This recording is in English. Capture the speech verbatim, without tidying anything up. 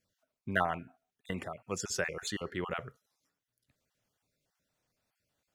non-income, let's just say, or C O P, whatever.